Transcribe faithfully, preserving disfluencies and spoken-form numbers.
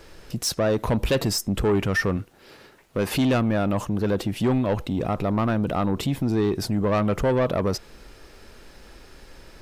die zwei komplettesten Torhüter schon. Weil viele haben ja noch einen relativ jungen, auch die Adler Mannheim mit Arno Tiefensee ist ein überragender Torwart, aber es